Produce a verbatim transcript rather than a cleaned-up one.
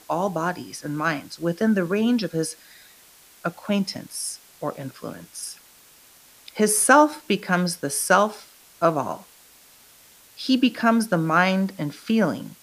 all bodies and minds within the range of his acquaintance or influence. His self becomes the self of all. He becomes the mind and feeling